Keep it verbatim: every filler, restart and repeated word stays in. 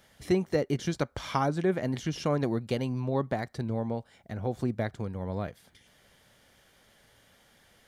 I think that it's just a positive, and it's just showing that we're getting more back to normal and hopefully back to a normal life.